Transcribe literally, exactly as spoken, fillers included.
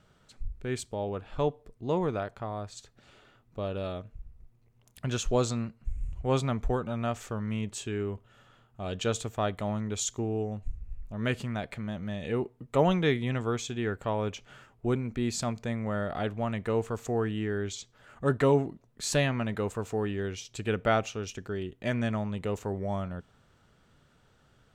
baseball would help lower that cost, but uh, it just wasn't wasn't important enough for me to uh, justify going to school or making that commitment. It, going to university or college wouldn't be something where I'd want to go for four years or go say I'm going to go for four years to get a bachelor's degree and then only go for one or